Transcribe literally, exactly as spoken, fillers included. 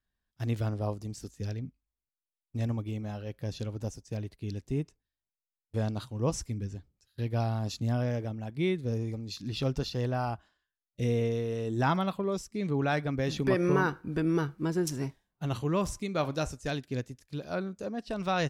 אני וענווה עובדים סוציאליים. שנינו מגיעים מהרקע של עבודה סוציאלית קהילתית, ואנחנו לא עוסקים בזה. צריך רגע, שנייה רגע גם להגיד, וגם לשאול את השאלה, אה, למה אנחנו לא עוסקים, ואולי גם באיזשהו במה, מקום... במה? במה? מה זה זה? אנחנו לא עוסקים בעבודה סוציאלית קהילתית. האמת שענווה